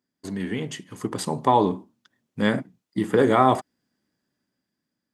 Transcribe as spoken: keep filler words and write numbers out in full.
dois mil e vinte, eu fui para São Paulo, né, e foi legal.